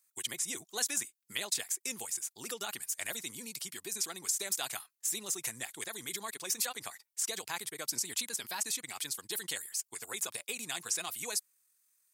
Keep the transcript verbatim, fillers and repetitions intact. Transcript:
which makes you less busy. Mail checks, invoices, legal documents, and everything you need to keep your business running with Stamps dot com. Seamlessly connect with every major marketplace and shopping cart. Schedule package pickups and see your cheapest and fastest shipping options from different carriers with rates up to eighty-nine percent off U S